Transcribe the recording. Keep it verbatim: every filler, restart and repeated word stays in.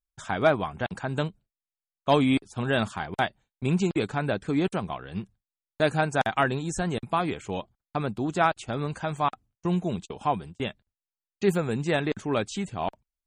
海外网站刊登。高瑜曾任海外《明镜月刊》的特约撰稿人。该刊在二零一三年八月说，他们独家全文刊发中共九号文件。这份文件列出了七条